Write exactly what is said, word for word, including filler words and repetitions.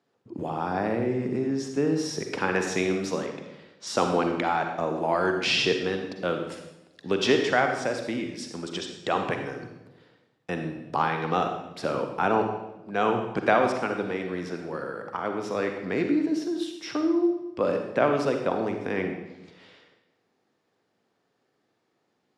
Why is this? It kind of seems like someone got a large shipment of legit Travis S Bs and was just dumping them and buying them up. So I don't know, but that was kind of the main reason where I was like, maybe this is true, but that was like the only thing.